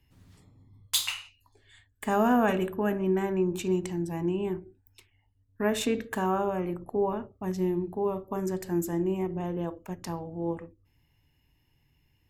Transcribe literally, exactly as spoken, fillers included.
Kawawa alikuwa ni nani nchini Tanzania? Rashid Kawawa alikuwa waziri mkuu wa kwanza Tanzania baada ya kupata uhuru.